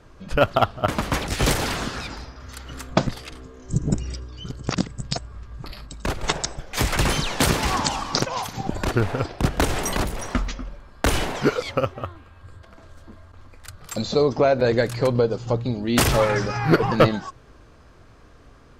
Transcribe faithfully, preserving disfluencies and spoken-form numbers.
I'm so glad that I got killed by the fucking retard with the name